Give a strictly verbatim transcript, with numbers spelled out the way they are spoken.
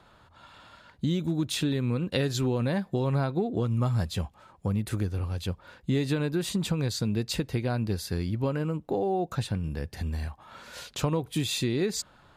이구구칠님은 에즈원의 원하고 원망하죠. 원이 두 개 들어가죠. 예전에도 신청했었는데 채택이 안 됐어요. 이번에는 꼭 하셨는데 됐네요. 전옥주 씨